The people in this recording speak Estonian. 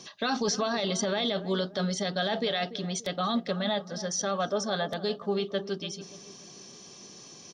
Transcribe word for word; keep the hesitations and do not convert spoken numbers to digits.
Rahvusvahelise väljakuulutamisega läbirääkimistega hankemenetluses saavad osaleda kõik huvitatud isikud.